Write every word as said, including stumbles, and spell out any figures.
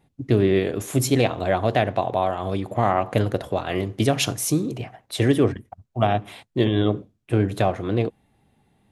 对，夫妻两个，然后带着宝宝，然后一块儿跟了个团，比较省心一点。其实就是出来，嗯，就是叫什么那个。